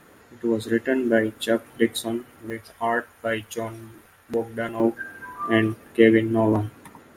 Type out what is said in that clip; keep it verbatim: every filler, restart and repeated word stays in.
It was written by Chuck Dixon with art by Jon Bogdanove and Kevin Nowlan.